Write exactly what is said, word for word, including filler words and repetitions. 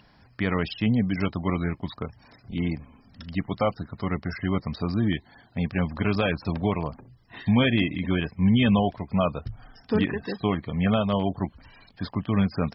первое чтение бюджета города Иркутска, и депутаты, которые пришли в этом созыве, они прям вгрызаются в горло мэрии и говорят: мне на округ надо столько, столько. Мне надо на округ физкультурный центр.